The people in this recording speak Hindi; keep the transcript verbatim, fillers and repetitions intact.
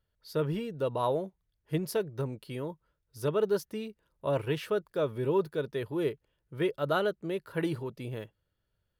सभी दबावों, हिंसक धमकियों, जबरदस्ती और रिश्वत का विरोध करते हुए वे अदालत में खड़ी होती हैं।